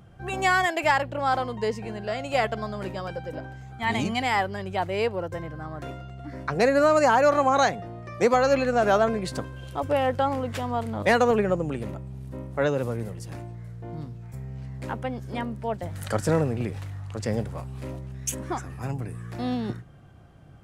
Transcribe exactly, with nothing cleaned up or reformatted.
ഞാൻ എന്റെ ക്യാരക്ടർ മാറാൻ ഉദ്ദേശിക്കുന്നില്ല. എനിക്ക് ഏട്ടനൊന്നും വിളിക്കാൻ പറ്റത്തില്ല. ഞാൻ എങ്ങനെയായിരുന്നു എനിക്ക് അതേപോലെ തന്നെ ഇരുന്നാ മതി. അങ്ങനെ ഇരുന്നാ മതി. ആരും പറഞ്ഞ മാറാൻ? നീ പഴയതുപോലെ ഇരുന്നാ മതി. അതാണ് എനിക്ക് ഇഷ്ടം. അപ്പൊ ഏട്ടാന്ന് വിളിക്കാൻ പറഞ്ഞു. ഏട്ടാന്ന് വിളിക്കണ്ടൊന്നും വിളിക്കണ്ട. പഴയതുപോലെ പറയുന്ന വിളിച്ചാൽ. അപ്പൊ ഞാൻ പോട്ടെ. കുറച്ചു നാളെ നില്ലേ, കുറച്ച് കഴിഞ്ഞിട്ട് പോവാം. സമ്മാനം പെടുക.